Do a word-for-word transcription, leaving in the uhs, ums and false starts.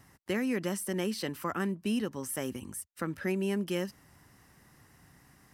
They're your destination for unbeatable savings, from premium gifts